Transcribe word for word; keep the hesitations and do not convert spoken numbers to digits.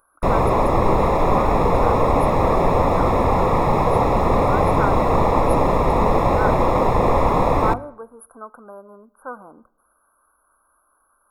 With his kennel companion Trohind.